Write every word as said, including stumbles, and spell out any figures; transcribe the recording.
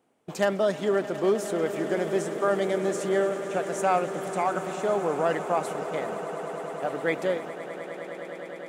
Temba here at the booth, so if you're going to visit Birmingham this year, check us out at the photography show. We're right across from Cannes. Have a great day.